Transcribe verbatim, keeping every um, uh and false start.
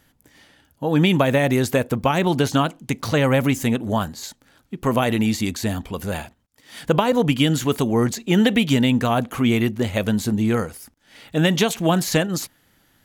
What we mean by that is that the Bible does not declare everything at once. Let me provide an easy example of that. The Bible begins with the words, "In the beginning, God created the heavens and the earth." And then just one sentence,